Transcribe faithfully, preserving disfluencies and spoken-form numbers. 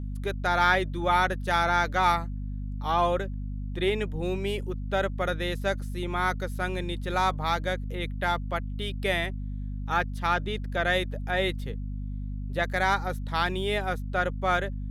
तराइ दुआर चारागाह आओर तृणभूमि उत्तर प्रदेशक सीमाक सङ्ग निचला भागक एकटा पट्टीकेँ आच्छादित करैत अछि, जकरा स्थानीय स्तर पर